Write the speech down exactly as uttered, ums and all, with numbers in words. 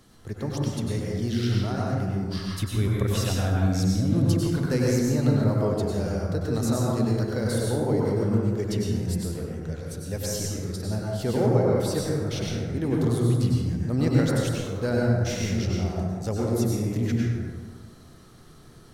При том, что у тебя есть жена или муж. Типа профессиональную измену. Типа когда измена на работе, да. Вот это на самом деле такая суровая и довольно негативная история, мне кажется, для всех. То есть она херовая во всех отношениях. Или вот разубеди меня. Но мне кажется, что когда мужчина и жена заводят себе интрижку,